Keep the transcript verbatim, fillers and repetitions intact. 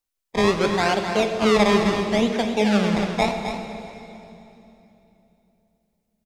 David Marquez con la resistenza comune.